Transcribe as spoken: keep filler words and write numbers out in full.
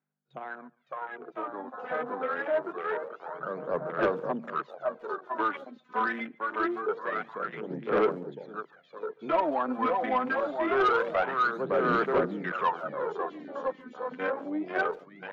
Time, time, vocabulary, verse three, verse eight. No one will be deceived by the that we have